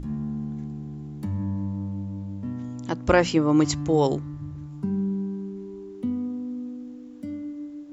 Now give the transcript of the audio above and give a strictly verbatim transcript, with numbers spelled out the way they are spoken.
Отправь его мыть пол.